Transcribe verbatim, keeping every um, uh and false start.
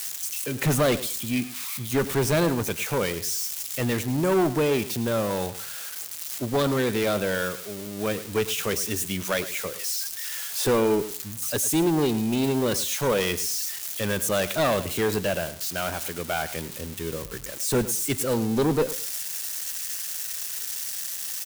because like you you're presented with a choice, and there's no way to know one way or the other what which choice is the right choice. So a seemingly meaningless choice, and it's like, oh, here's a dead end. Now I have to go back and, and do it over again. So it's it's a little bit